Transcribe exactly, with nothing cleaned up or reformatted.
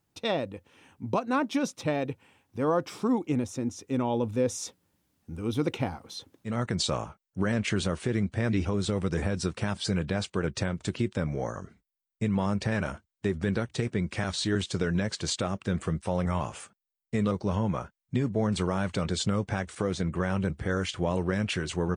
Ted. But not just Ted. There are true innocents in all of this. And those are the cows. In Arkansas, ranchers are fitting pantyhose over the heads of calves in a desperate attempt to keep them warm. In Montana, they've been duct taping calves' ears to their necks to stop them from falling off. In Oklahoma, newborns arrived onto snow-packed frozen ground and perished while ranchers were